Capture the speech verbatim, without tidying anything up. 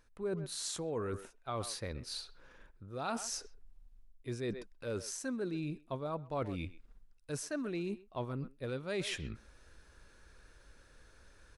absorbeth our sense. Thus is it a simile of our body, a simile of an elevation.